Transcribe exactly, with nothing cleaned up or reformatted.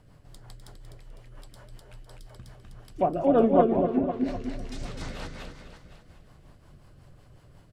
Guarda, ora vi guardo.